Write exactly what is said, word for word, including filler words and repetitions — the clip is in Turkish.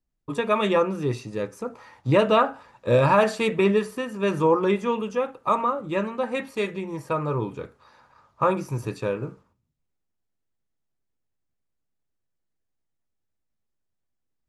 olacak ama yalnız yaşayacaksın. Ya da e, her şey belirsiz ve zorlayıcı olacak ama yanında hep sevdiğin insanlar olacak. Hangisini seçerdin?